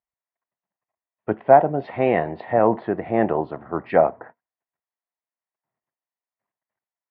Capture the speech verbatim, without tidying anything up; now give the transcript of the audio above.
but Fatima's hands held to the handles of her jug.